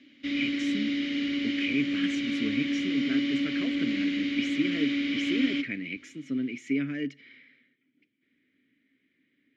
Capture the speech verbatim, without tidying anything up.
Hexen? Okay, was? Wieso Hexen? Und bleib, das verkauft er mir halt nicht. Ich sehe halt, ich sehe halt keine Hexen, sondern ich sehe halt